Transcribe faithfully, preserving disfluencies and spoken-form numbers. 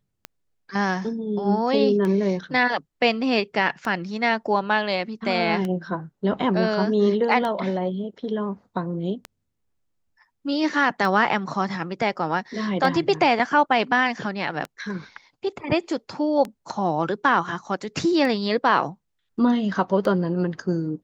อ่าอืมโอ้ยเป็นนั้นเลยค่ะน่าเป็นเหตุการณ์ฝันที่น่ากลัวมากเลยอะพี่ใช่แต่ค่ะแล้วแอมเออล่ะคะมีเรื่องอัน เล่าอะไรให้พี่เล่าฟังไหมมีค่ะแต่ว่าแอมขอถามพี่แต่ก่อนว่าได้ตอนที่พี่ได้ได้แต่จะเข้าไปบ้านเขาเนี่ยแบบค่ะพี่แต่ได้จุดธูปขอหรือเปล่าคะขอเจ้าที่อะไรอย่างนี้หรือเปล่าไม่ค่ะเพราะตอนนั้นมันคือ